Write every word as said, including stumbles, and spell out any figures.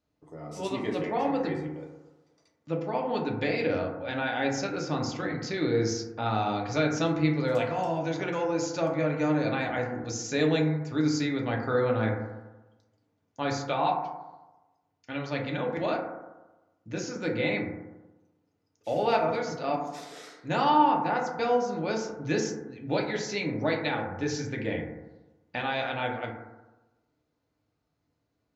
Well, the, the problem with crazy, the but... the problem with the beta, and I, I said this on stream too, is because uh, I had some people that are like, "Oh, there's gonna be all this stuff, yada yada," and I, I was sailing through the sea with my crew, and I I stopped, and I was like, you know what? This is the game. All that other stuff, no, that's bells and whistles. This, what you're seeing right now, this is the game, and I and I. I